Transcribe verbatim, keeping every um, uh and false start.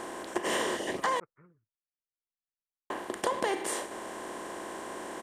Tempête.